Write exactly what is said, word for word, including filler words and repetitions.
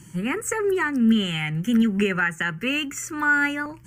Handsome young man, can you give us a big smile?